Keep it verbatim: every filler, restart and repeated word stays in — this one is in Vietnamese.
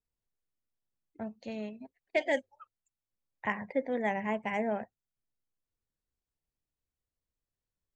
Ok. Thế tôi à thế tôi là hai cái rồi.